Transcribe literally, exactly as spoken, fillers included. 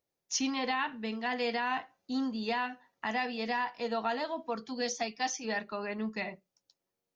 Txinera, bengalera, hindia, arabiera edo galego-portugesa ikasi beharko genuke.